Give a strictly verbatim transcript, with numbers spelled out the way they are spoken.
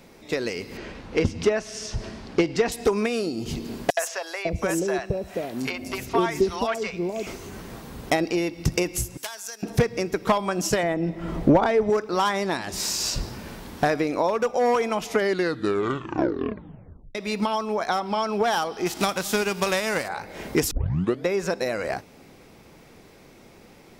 Actually, it's just it's just to me as a lay person, it defies logic, and it it doesn't fit into common sense. Why would Lynas, having all the oil in Australia there, maybe Mount uh, Mount Weld is not a suitable area? It's the desert area.